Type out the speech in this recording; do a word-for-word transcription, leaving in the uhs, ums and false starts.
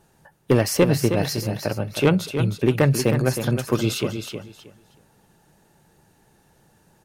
I les seves diverses intervencions impliquen sengles transposicions.